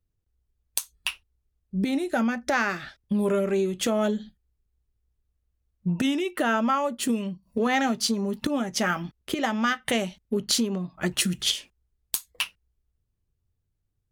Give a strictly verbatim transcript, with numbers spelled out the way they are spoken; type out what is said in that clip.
Binika matar ngute oringo col binika ma ocung wene ocimo tung acam ki lamake ocimo acuc.